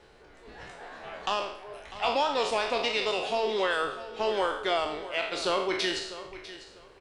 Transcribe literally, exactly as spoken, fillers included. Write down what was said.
Um, along those lines, I'll give you a little homework, homework um, episode, which is